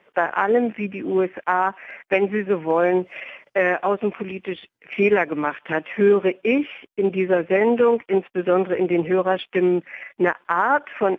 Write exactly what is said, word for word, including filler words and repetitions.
bei allem, wie die U S A, wenn Sie so wollen, äh, außenpolitisch Fehler gemacht hat, höre ich in dieser Sendung, insbesondere in den Hörerstimmen, eine Art von